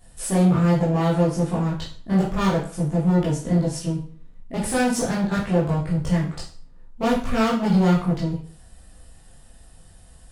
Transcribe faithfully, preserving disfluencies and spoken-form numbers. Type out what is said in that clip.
Same eye the marvels of art and the products of the rudest industry, excites unutterable contempt. Why proud mediocrity?